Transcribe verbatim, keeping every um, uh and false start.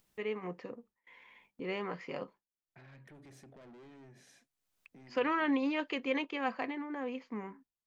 Lloré mucho, lloré demasiado. Ah, creo que sé cuál es. Son unos Em, niños que tienen que bajar en un abismo.